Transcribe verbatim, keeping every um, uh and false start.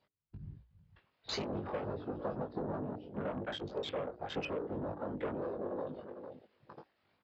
Sin hijo de sus dos matrimonios, nombra sucesor a su sobrino Antonio de Borgoña.